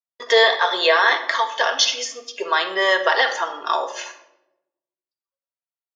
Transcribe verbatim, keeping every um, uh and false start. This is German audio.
Areal kaufte anschließend die Gemeinde Wallerfangen auf.